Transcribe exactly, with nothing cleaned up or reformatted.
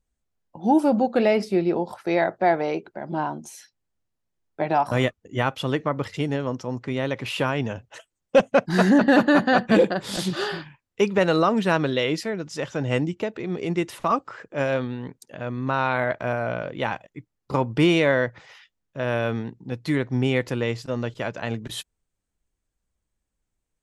Hoeveel boeken lezen jullie ongeveer per week, per maand, per dag? Nou ja, Jaap, zal ik maar beginnen, want dan kun jij lekker shinen. Ik ben een langzame lezer, dat is echt een handicap in, in dit vak. Um, uh, maar uh, ja, ik probeer um, natuurlijk meer te lezen dan dat je uiteindelijk bespreekt.